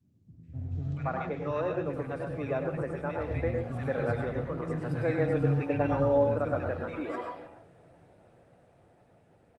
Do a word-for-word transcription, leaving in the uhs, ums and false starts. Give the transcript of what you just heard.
para que no desde lo que estás estudiando precisamente se relacione con lo que estás creyendo y te dan otras alternativas.